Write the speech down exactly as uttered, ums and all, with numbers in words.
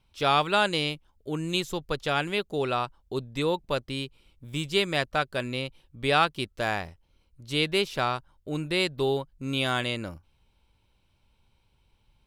चावला ने उन्नी सौ पचानुएं कोला उद्योगपति विजय मेहता कन्नै ब्याह् कीता ऐ, जेह्‌दे शा उं'दे दो ञ्याणे न।